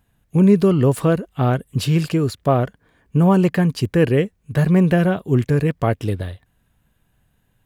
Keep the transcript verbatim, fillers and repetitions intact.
ᱩᱱᱤ ᱫᱚ ᱞᱳᱯᱷᱟᱨ ᱟᱨ ᱡᱷᱤᱞ ᱠᱮ ᱩᱥ ᱯᱟᱨᱼᱱᱚᱣᱟ ᱞᱮᱠᱟᱱ ᱪᱤᱛᱟᱹᱨ ᱨᱮ ᱫᱷᱚᱨᱢᱮᱱᱫᱨᱚ ᱟᱜ ᱩᱞᱴᱟᱹ ᱨᱮ ᱯᱟᱴᱷ ᱞᱮᱫᱟᱭ ᱾